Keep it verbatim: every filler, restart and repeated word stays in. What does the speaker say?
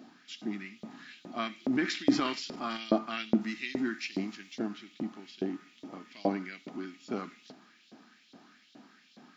screening. Uh, mixed results uh, on behavior change in terms of people, say, uh, following up with uh,